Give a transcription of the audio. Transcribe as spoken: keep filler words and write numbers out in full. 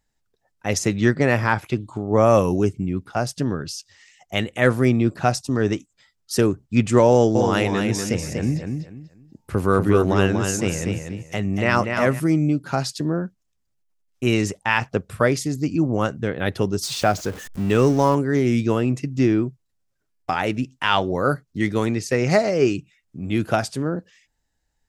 I said, you're going to have to grow with new customers, and every new customer that, so you draw a line, line in the sand, sand proverbial, proverbial line in the sand, sand. And now, and now every new customer is at the prices that you want there. And I told this to Shasta, no longer are you going to do by the hour. You're going to say, hey, new customer,